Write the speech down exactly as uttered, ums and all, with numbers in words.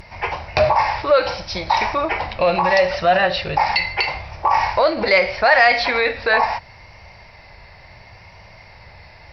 Локситичику. Он, блядь, сворачивается. Он, блядь, сворачивается.